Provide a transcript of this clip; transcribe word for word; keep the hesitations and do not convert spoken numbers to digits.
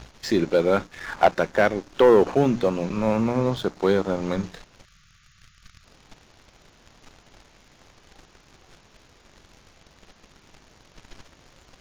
difícil, ¿verdad? Atacar todo junto, no, no, no, no se puede realmente.